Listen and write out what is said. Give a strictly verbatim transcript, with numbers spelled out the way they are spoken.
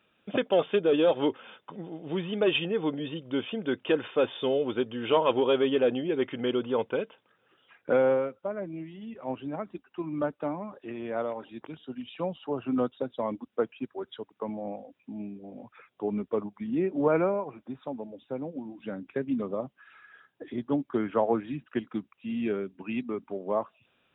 Ça fait penser d'ailleurs, vous, vous imaginez vos musiques de films de quelle façon? Vous êtes du genre à vous réveiller la nuit avec une mélodie en tête? Euh, pas la nuit, en général c'est plutôt le matin, et alors j'ai deux solutions, soit je note ça sur un bout de papier pour être sûr de pas m'en, m'en, pour ne pas l'oublier, ou alors je descends dans mon salon où j'ai un clavinova, et donc euh, j'enregistre quelques petits euh, bribes pour voir si